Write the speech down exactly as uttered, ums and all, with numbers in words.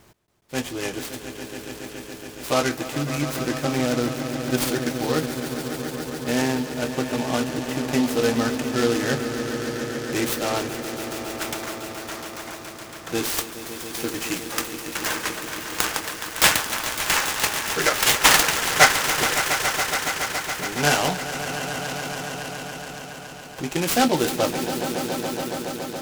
Eventually I just soldered the two leads that are coming out of this circuit board, and I put them onto the two pins that I marked earlier based on this circuit sheet. There we go. And now we can assemble this puppy.